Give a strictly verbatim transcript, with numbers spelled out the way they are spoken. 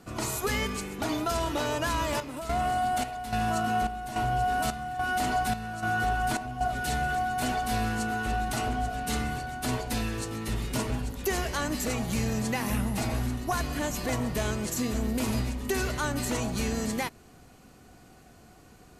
Has been done to me, do unto you now.